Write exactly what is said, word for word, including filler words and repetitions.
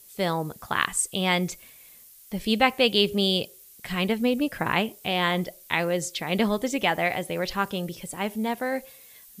film class. And the feedback they gave me kind of made me cry. And I was trying to hold it together as they were talking because I've never